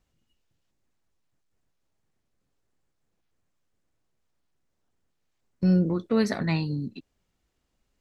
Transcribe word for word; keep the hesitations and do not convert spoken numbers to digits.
Ừ, bố tôi dạo này